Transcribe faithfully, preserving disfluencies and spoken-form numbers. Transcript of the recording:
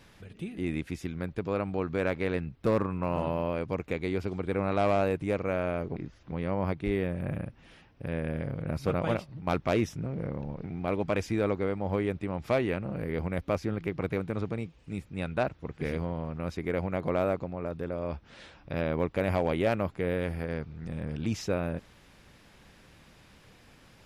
y difícilmente podrán volver a aquel entorno, no. porque aquello se convertirá en una lava de tierra, como, como llamamos aquí, eh, eh, una zona, mal país. bueno, mal país, ¿no? Algo parecido a lo que vemos hoy en Timanfaya, ¿no? Que es un espacio en el que prácticamente no se puede ni, ni, ni andar, porque sí. es un, no siquiera es una colada como las de los eh, volcanes hawaianos, que es eh, eh, lisa.